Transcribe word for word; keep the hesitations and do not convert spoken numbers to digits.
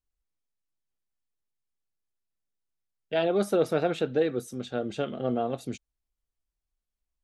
يعني بُص، لو سمعتها مش هاتضايق، بس مش ه مش ه أنا مع نفسي مش